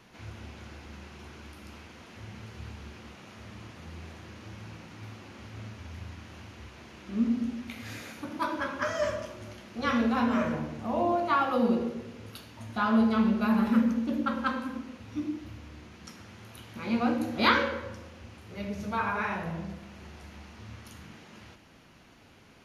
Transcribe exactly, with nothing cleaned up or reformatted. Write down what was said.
Nhằm cái mà ô tao lùi tao lùi nhằm cái mà nãy con ya, yang sebab